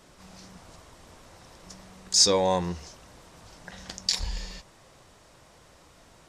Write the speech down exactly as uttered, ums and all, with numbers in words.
So, um,